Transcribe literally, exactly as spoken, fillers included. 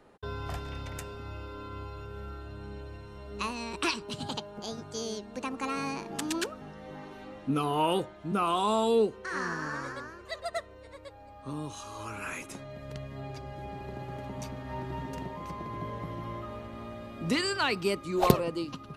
No, no. Oh, all right. Didn't I get you already?